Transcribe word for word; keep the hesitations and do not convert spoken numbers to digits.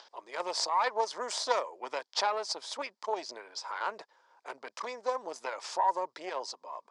On the other side was Rousseau, with a chalice of sweet poison in his hand, and between them was their father Beelzebub.